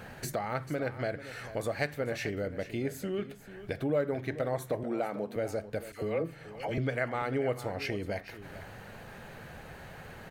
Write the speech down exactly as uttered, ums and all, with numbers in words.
Tiszta átmenet, mert az a hetvenes években készült, de tulajdonképpen azt a hullámot vezette föl, amire már nyolcvanas évek